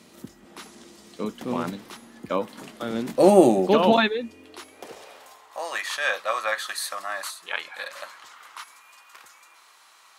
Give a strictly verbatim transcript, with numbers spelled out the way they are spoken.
Go Twyman. Go. Twyman. Oh! Go, Go. Twyman! Holy shit, that was actually so nice. Yeah, yeah. yeah.